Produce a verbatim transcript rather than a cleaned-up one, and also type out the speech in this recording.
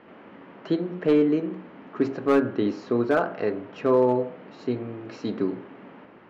Tin Pei Ling, Christopher De Souza and Choor Singh Sidhu.